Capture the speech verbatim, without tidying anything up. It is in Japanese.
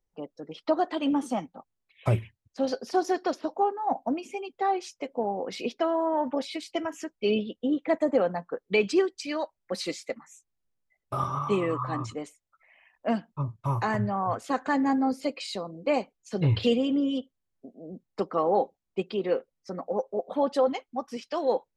ケットで人が足りませんと。はい。そう、そうすると、そこのお店に対して、こう、人を募集してますっていう言い方ではなく、レジ打ちを募集してます。っていう感じです。うん。あの、魚のセクションで、その切り身とかをできる、そのおお包丁ね、持つ人を